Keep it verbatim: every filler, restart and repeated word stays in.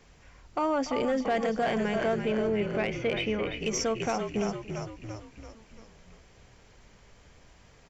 All was witnessed by the girl, and my girl, beaming with pride, said she is so proud of me.